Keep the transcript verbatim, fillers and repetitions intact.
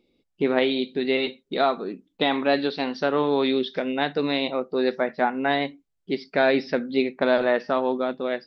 कि भाई तुझे अब कैमरा जो सेंसर हो वो यूज करना है तुम्हें, और तुझे पहचानना है कि इसका इस सब्जी का कलर ऐसा होगा तो ऐसा